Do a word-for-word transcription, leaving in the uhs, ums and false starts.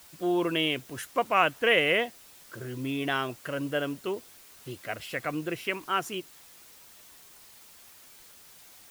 पूर्णे पुष्पपात्रे कृमीणां क्रन्दनं तु विकर्षकं दृश्यम् आसीत्।